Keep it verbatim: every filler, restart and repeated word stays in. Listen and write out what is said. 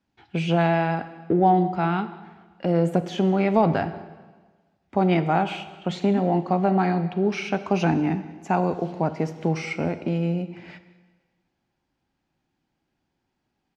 że łąka zatrzymuje wodę, ponieważ rośliny łąkowe mają dłuższe korzenie, cały układ jest dłuższy i